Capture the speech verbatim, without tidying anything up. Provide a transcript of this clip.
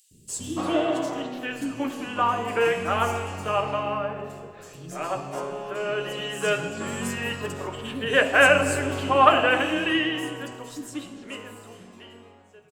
So ich es und bleibe ganz dabei, dass unter dieser süßen Frucht ihr Herz und volle Liebe doch nicht mehr